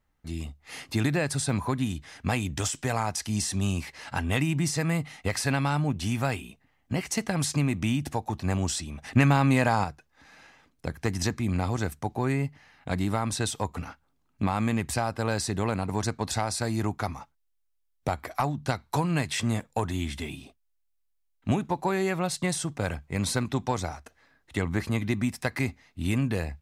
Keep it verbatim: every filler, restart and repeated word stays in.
Ti lidé, co sem chodí, mají dospělácký smích a nelíbí se mi, jak se na mámu dívají. Nechci tam s nimi být, pokud nemusím. Nemám je rád. Tak teď dřepím nahoře v pokoji a dívám se z okna. Máminy přátelé si dole na dvoře potřásají rukama. Pak auta konečně odjíždějí. Můj pokoj je vlastně super, jen jsem tu pořád. Chtěl bych někdy být taky jinde,